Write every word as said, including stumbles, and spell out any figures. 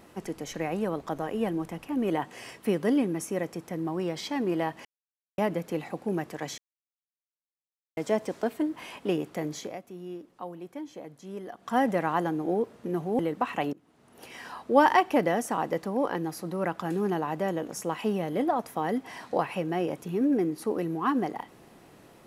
التشريعية والقضائية المتكاملة في ظل المسيرة التنموية الشاملة قيادة الحكومة الرشيدة لجات الطفل لتنشئته أو لتنشئة جيل قادر على النهوض للبحرين. وأكد سعادته أن صدور قانون العدالة الإصلاحية للأطفال وحمايتهم من سوء المعاملة